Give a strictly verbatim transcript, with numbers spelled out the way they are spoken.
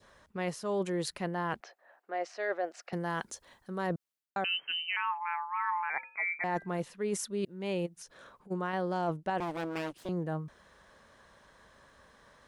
My soldiers cannot, my servants cannot, and my back my three sweet maids, whom I love better than my kingdom.